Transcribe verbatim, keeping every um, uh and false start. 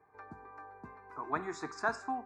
But when you're successful,